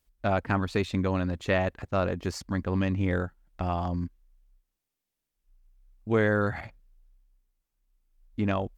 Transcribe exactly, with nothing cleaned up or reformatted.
uh, conversation going in the chat. I thought I'd just sprinkle them in here. Um, where, you know,